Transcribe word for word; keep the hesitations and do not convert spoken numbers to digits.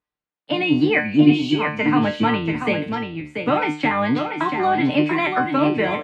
In a year, you'd be shocked at how much money you've saved. Bonus challenge, upload an internet or phone bill